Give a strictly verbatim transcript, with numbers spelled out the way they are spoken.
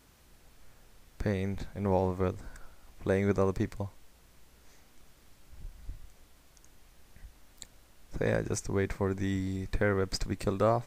pain involved with playing with other people. So yeah, just wait for the terror webs to be killed off.